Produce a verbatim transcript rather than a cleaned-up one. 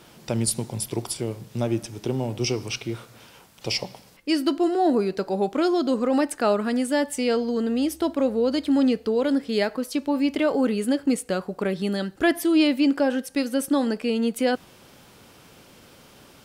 та міцну конструкцію, навіть витримував дуже важких пташок. Із допомогою такого приладу громадська організація «Лунмісто» проводить моніторинг якості повітря у різних містах України. Працює він, кажуть співзасновники ініціативи,